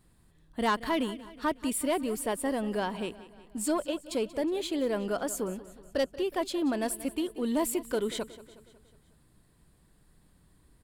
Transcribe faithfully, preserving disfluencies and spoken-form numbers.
राखाडी हा तिसऱ्या दिवसाचा रंग आहे, जो एक चैतन्यशील रंग असून प्रत्येकाची मनःस्थिती उल्हसित करू शकतो.